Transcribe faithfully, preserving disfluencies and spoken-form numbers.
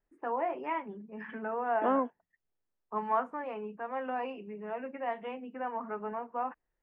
سواء يعني اللي هو اه. هم اصلا يعني فاهمة اللي هو ايه بيشغلوا كده اغاني كده مهرجانات بقى